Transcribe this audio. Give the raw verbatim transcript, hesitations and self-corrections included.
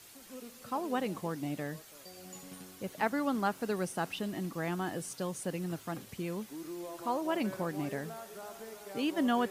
Call a wedding coordinator. If everyone left for the reception and Grandma is still sitting in the front pew, call a wedding coordinator. They even know what